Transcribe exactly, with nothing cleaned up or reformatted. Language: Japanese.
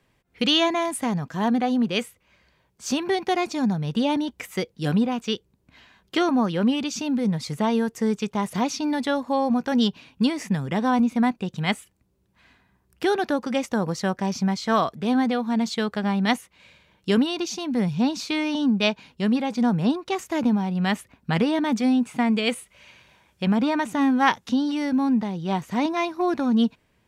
フリーアナウンサーの河村由美です。新聞とラジオのメディアミックス読みラジ。今日も読売新聞の取材を通じた最新の情報をもとにニュースの裏側に迫っていきます。今日のトークゲストをご紹介しましょう。電話でお話を伺います。読売新聞編集委員で読みラジのメインキャスターでもあります丸山純一さんです。え丸山さんは金融問題や災害報道に